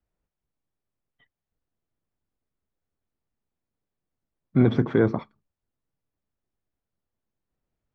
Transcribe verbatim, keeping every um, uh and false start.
نفسك في ايه يا صاحبي؟